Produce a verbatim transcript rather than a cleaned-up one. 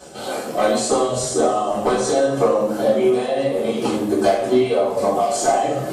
My source uh, person from anywhere in the country or from outside.